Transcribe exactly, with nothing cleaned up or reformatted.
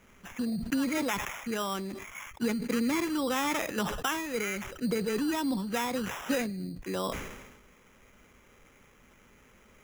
impide la acción. Y en primer lugar, los padres deberíamos dar ejemplo.